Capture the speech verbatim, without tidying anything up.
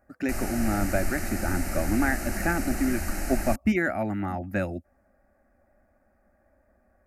klikken om uh, bij Brexit aan te komen. Maar het gaat natuurlijk op papier allemaal wel